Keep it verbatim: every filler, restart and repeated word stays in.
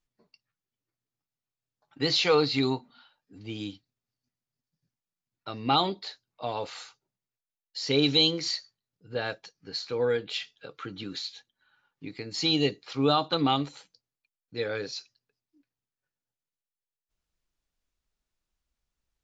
This shows you the amount of savings that the storage uh, produced. You can see that throughout the month, there is